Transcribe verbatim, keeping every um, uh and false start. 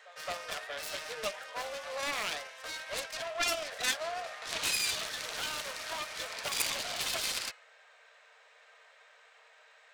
phone number so you can call live. Ain't you ready, devil?